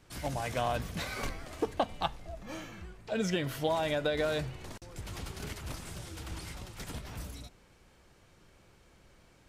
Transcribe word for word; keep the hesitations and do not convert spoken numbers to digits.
Oh my god. I just came flying at that guy.